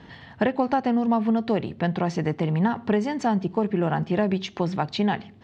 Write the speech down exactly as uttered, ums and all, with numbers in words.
recoltate în urma vânătorii pentru a se determina prezența anticorpilor antirabici post-vaccinali.